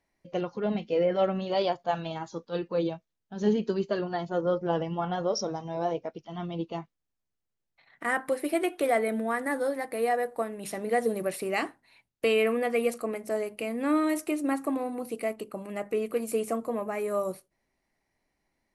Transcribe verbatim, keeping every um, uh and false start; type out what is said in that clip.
Te lo juro, me quedé dormida y hasta me azotó el cuello. No sé si tuviste alguna de esas dos, la de Moana dos o la nueva de Capitán América. Ah, pues fíjate que la de Moana dos la quería ver con mis amigas de universidad, pero una de ellas comentó de que no, es que es más como música que como una película y se son como varios